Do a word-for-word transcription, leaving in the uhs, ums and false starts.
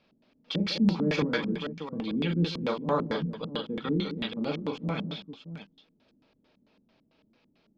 Jackson graduated from the University of Oregon with a degree in political science.